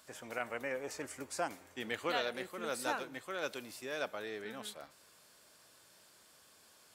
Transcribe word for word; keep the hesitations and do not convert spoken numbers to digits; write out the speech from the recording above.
Es un gran remedio, es el Fluxan. Sí, mejora, claro, mejora, la, la, mejora la tonicidad de la pared venosa. Uh-huh.